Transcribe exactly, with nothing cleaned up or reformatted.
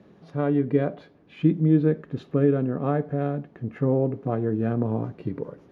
That's how you get sheet music displayed on your iPad, controlled by your Yamaha keyboard.